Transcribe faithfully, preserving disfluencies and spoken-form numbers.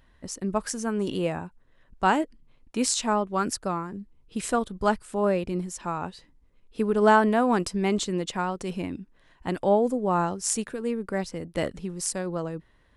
and boxes on the ear. But, this child once gone, he felt a black void in his heart. He would allow no one to mention the child to him, and all the while secretly regretted that he was so well obeyed.